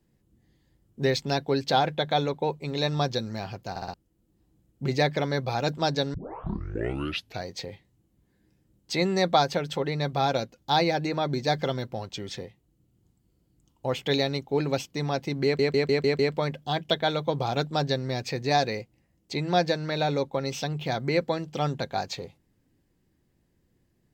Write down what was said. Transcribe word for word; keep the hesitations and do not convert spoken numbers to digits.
દેશના કુલ ચાર ટકા લોકો ઇંગ્લેન્ડમાં જન્મ્યા હતા. બીજા ક્રમે ભારતમાં જન્મ થાય છે. ચીનને પાછળ છોડીને ભારત આ યાદીમાં બીજા ક્રમે પહોંચ્યું છે. ઓસ્ટ્રેલિયાની કુલ વસ્તીમાંથી બે બે પોઈન્ટ આઠ ટકા લોકો ભારતમાં જન્મ્યા છે, જ્યારે ચીનમાં જન્મેલા લોકોની સંખ્યા બે પોઈન્ટ ત્રણ ટકા છે.